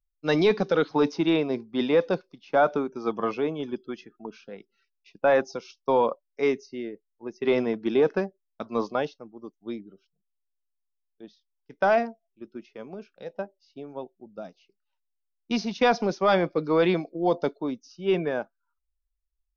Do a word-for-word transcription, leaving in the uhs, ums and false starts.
На некоторых лотерейных билетах печатают изображения летучих мышей. Считается, что эти лотерейные билеты однозначно будут выигрышными. То есть в Китае летучая мышь – это символ удачи. И сейчас мы с вами поговорим о такой теме,